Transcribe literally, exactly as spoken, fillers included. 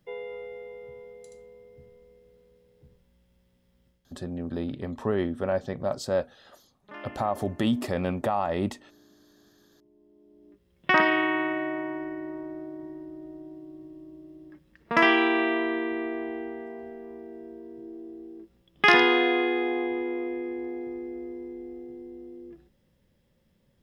Continually improve, and I think that's a, a powerful beacon and guide.